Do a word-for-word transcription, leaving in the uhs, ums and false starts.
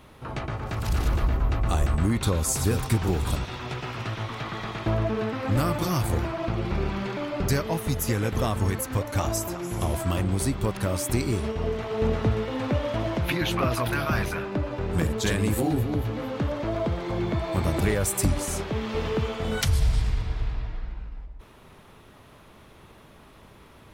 Ein Mythos wird geboren. Na Bravo, der offizielle Bravo-Hits-Podcast auf meinmusikpodcast punkt de. Viel Spaß auf der Reise mit Jenny Wu und Andreas Thies.